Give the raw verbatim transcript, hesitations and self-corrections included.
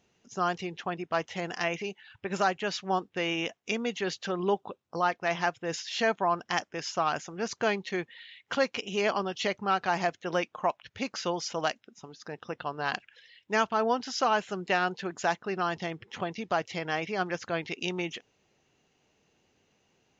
it's nineteen twenty by ten eighty, because I just want the images to look like they have this chevron at this size. So I'm just going to click here on the check mark. I have delete cropped pixels selected, so I'm just going to click on that. Now, if I want to size them down to exactly nineteen twenty by ten eighty, I'm just going to image